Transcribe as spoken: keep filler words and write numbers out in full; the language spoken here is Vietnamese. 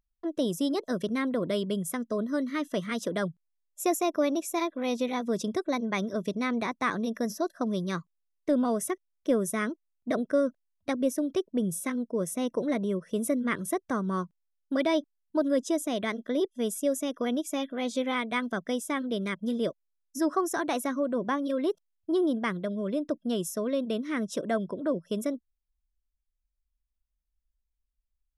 tỷ duy nhất ở Việt Nam đổ đầy bình xăng tốn hơn hai phẩy hai triệu đồng. Siêu xe Koenigsegg Regera vừa chính thức lăn bánh ở Việt Nam đã tạo nên cơn sốt không hề nhỏ. Từ màu sắc, kiểu dáng, động cơ, đặc biệt dung tích bình xăng của xe cũng là điều khiến dân mạng rất tò mò. Mới đây, một người chia sẻ đoạn clip về siêu xe Koenigsegg Regera đang vào cây xăng để nạp nhiên liệu. Dù không rõ đại gia hô đổ bao nhiêu lít, nhưng nhìn bảng đồng hồ liên tục nhảy số lên đến hàng triệu đồng cũng đủ khiến dân